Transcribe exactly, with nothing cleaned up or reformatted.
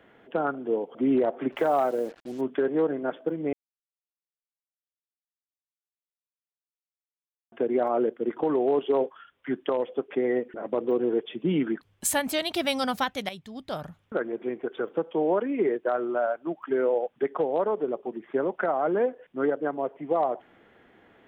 tentando di applicare un ulteriore inasprimento materiale pericoloso piuttosto che abbandoni recidivi. Sanzioni che vengono fatte dai tutor? Dagli agenti accertatori e dal nucleo decoro della polizia locale. Noi abbiamo attivato